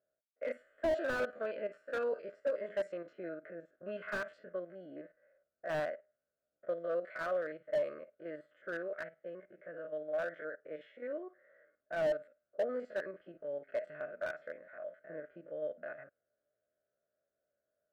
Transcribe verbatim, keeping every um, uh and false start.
it's such a valid point, and it's so it's so interesting too, because we have to believe that the low calorie thing is true, I think, because of a larger issue of only certain people get to have the best reign of health, and there are people that have